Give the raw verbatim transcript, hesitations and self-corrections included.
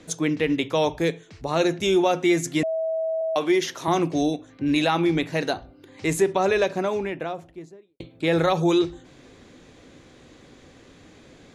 Quinton de Kock Bharatiya Yuva तेज गेंदबाज आवेश खान को नीलामी में खरीदा। इससे पहले लखनऊ ने ड्राफ्ट के जरिए के एल राहुल